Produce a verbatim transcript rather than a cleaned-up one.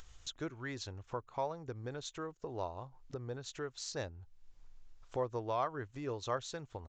It's good reason for calling the minister of the law the minister of sin, for the law reveals our sinfulness.